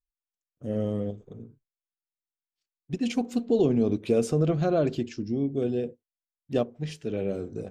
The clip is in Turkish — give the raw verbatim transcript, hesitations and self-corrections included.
Ee, Bir de çok futbol oynuyorduk ya. Sanırım her erkek çocuğu böyle yapmıştır herhalde.